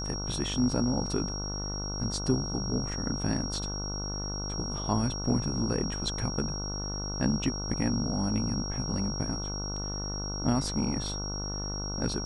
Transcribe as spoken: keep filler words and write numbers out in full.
their positions unaltered, and still the water advanced, till the highest point of the ledge was covered, and Jip began whining and paddling about, asking us, as it